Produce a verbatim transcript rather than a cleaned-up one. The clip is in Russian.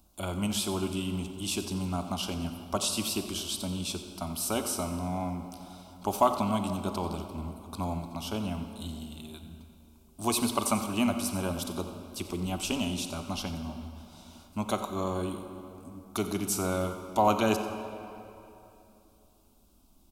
Меньше всего людей ищут именно отношения. Почти все пишут, что не ищут там секса, но по факту многие не готовы даже к новым отношениям. И восемьдесят процентов людей написано реально, что типа не общение, а ищут отношения новые. Ну, как, как говорится, полагаясь